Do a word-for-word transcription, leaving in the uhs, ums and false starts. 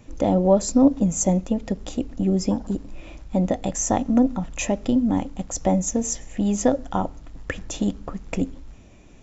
There was no incentive to keep using it, and the excitement of tracking my expenses fizzled out pretty quickly.